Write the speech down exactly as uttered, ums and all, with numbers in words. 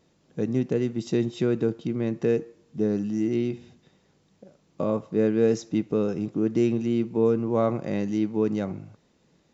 a new television show documented the live of various people including Lee Boon Wang and Lee Boon Yang